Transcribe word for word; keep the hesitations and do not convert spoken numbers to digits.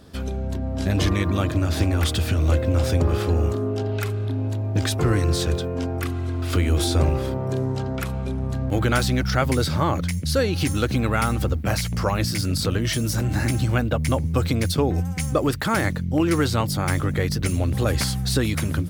Engineered like nothing else to feel like nothing before. Experience it for yourself. Organizing your travel is hard, so you keep looking around for the best prices and solutions, and then you end up not booking at all. But with Kayak, all your results are aggregated in one place, so you can compare